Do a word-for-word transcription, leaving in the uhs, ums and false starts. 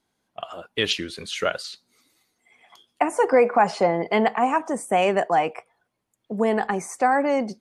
uh, issues and stress? That's a great question. And I have to say that, like, when I started